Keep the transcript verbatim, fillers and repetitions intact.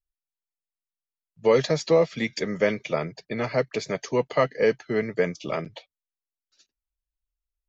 Woltersdorf liegt im Wendland innerhalb des Naturpark Elbhöhen-Wendland.